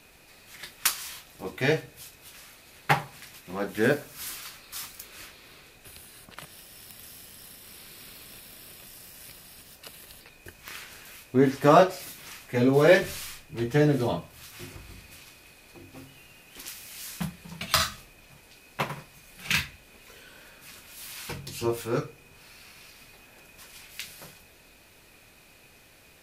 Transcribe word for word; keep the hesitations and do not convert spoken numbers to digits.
اوكي نوجه ويلد كات كل ويت مئتين جرام. نصفق